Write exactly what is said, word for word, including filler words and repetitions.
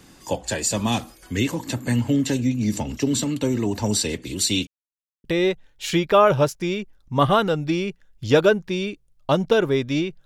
國際新聞，美國疾病控制與預防中心對路透社表示，શ્રીકાળહસ્તી, Mahanandi, Yaganti, Antarvedi